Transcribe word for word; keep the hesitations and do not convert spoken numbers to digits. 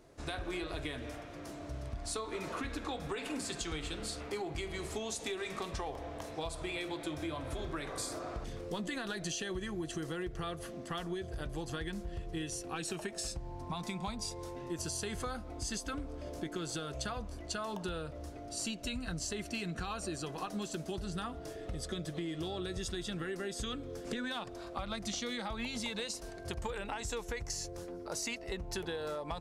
that wheel again. So in critical braking situations, it will give you full steering control whilst being able to be on full brakes. One thing I'd like to share with you, which we're very proud, proud with at Volkswagen, is ISOFIX mounting points. It's a safer system because uh, child, child uh, seating and safety in cars is of utmost importance now. It's going to be law legislation very, very soon. Here we are. I'd like to show you how easy it is to put an ISOFIX uh, seat into the mounting